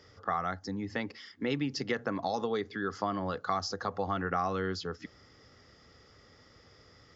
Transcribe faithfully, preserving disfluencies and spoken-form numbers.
product, and you think maybe to get them all the way through your funnel, it costs a couple hundred dollars or a few